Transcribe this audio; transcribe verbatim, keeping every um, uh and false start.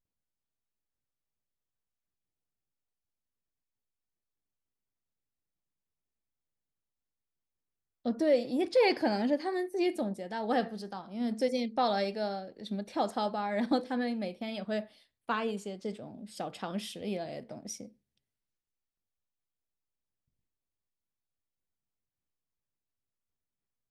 哦，对，也这也可能是他们自己总结的，我也不知道，因为最近报了一个什么跳操班儿然后他们每天也会发一些这种小常识一类的东西。